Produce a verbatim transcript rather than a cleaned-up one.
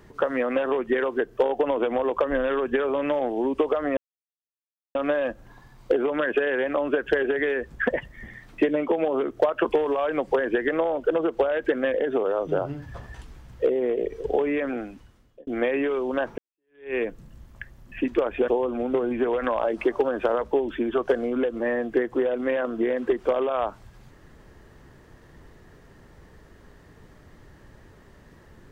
Camiones rolleros que todos conocemos, los camiones rolleros son unos brutos camiones, esos Mercedes-Benz once trece que tienen como cuatro todos lados y no puede ser que no que no se pueda detener eso, ¿verdad? O sea, uh-huh. eh, hoy en, en medio de una de situación, todo el mundo dice, bueno, hay que comenzar a producir sosteniblemente, cuidar el medio ambiente y toda la